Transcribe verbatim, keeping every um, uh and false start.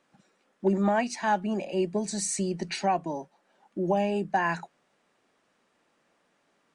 we might have been able to see the trouble way back